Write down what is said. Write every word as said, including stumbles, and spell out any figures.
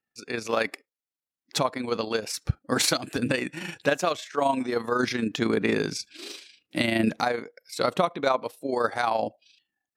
is like talking with a lisp or something. They that's how strong the aversion to it is. And I so I've talked about before how